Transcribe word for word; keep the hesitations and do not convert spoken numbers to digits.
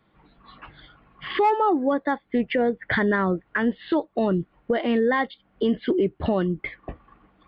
Former water features, canals and so on were enlarged into a pond.